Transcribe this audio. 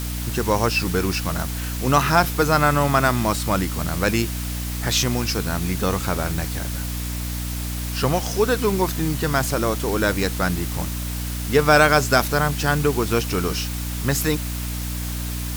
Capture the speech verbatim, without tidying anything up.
اینکه باهاش روبروش کنم، اونا حرف بزنن و منم ماسمالی کنم. ولی پشیمون شدم لیدا رو خبر نکردم. شما خودتون گفتین که مسئلات اولویت بندی کن. یه ورق از دفترم کند و گذاشت جلوش، مثل این